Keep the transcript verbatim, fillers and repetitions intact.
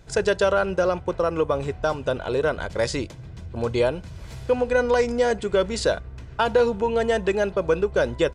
sejajaran dalam putaran lubang hitam dan aliran akresi. Kemudian, kemungkinan lainnya juga bisa ada hubungannya dengan pembentukan jet